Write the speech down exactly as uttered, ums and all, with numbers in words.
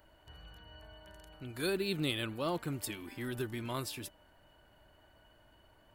Good evening and welcome to Here There Be Monsters